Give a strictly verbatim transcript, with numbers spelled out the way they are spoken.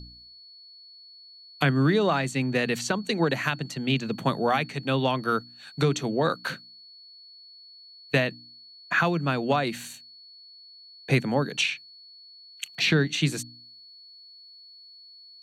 I'm realizing that if something were to happen to me to the point where I could no longer go to work, that how would my wife pay the mortgage? Sure, she's a